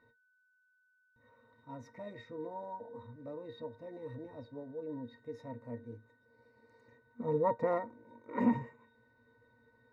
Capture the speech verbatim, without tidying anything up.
از کی شما برای ساختن همه اسباب‌های موسیقی سر کردید؟ البته